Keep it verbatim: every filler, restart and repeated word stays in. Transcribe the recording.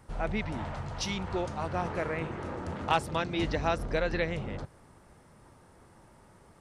अभी भी चीन को आगाह कर रहे हैं। आसमान में ये जहाज गरज रहे हैं।